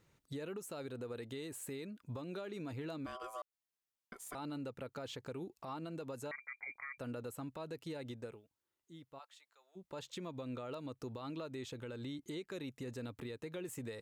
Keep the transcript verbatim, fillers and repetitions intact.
ಎರಡು ಸಾವಿರದವರೆಗೆ ಸೇನ್ ಬಂಗಾಳಿ ಮಹಿಳಾ ಮ್ಯಾಗಝೀನ್ ಆನಂದ ಪ್ರಕಾಶಕರು ಆನಂದ ಬಜಾರ್ ತಂಡದ ಸಂಪಾದಕಿಯಾಗಿದ್ದರು. ಈ ಪಾಕ್ಷಿಕವು ಪಶ್ಚಿಮ ಬಂಗಾಳ ಮತ್ತು ಬಾಂಗ್ಲಾದೇಶಗಳಲ್ಲಿ ಏಕರೀತಿಯ ಜನಪ್ರಿಯತೆ ಗಳಿಸಿದೆ.